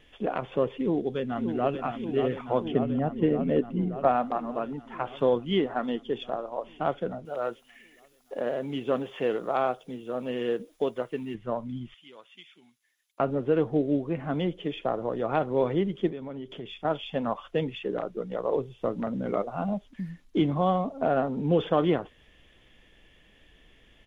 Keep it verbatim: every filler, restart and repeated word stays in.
اساسی حقوق بین‌الملل اصل حاکمیت ملی و بنابراین تساوی همه کشورها صرف نظر از میزان ثروت، میزان قدرت نظامی سیاسیشون، از نظر حقوقی همه کشورها یا هر واحدی که به عنوان یک کشور شناخته میشه در دنیا و عضو سازمان ملل هست، اینها مساوی هست.